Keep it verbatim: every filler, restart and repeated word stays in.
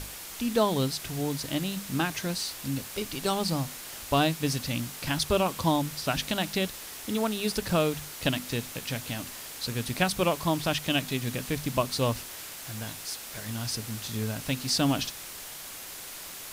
fifty dollars towards any mattress. You can get fifty dollars off by visiting casper.com slash connected, and you want to use the code connected at checkout. So go to casper.com slash connected, you'll get fifty bucks off, and that's very nice of them to do that. Thank you so much.